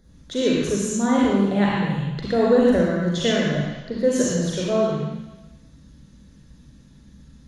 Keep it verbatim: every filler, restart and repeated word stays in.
Jewkes is smiling at me to go with her in the chariot to visit Mister William.